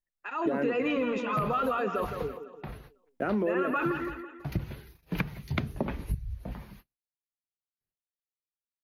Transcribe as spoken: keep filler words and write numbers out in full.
او يعني تلاقيني مش على بعض وعايز اوصل. يا عم انا بعمل